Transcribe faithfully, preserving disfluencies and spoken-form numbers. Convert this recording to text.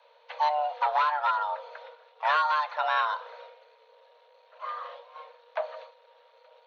and a water bottle. You're not allowed to come out.